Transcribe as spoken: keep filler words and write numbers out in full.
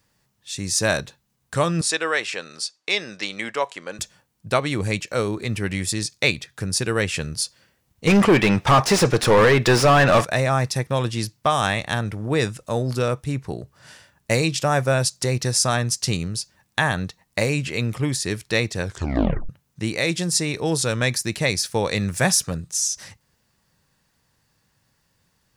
She said, Considerations. In the new document, W H O introduces eight considerations, including participatory design of A I technologies by and with older people, age-diverse data science teams, and age-inclusive data. The agency also makes the case for investments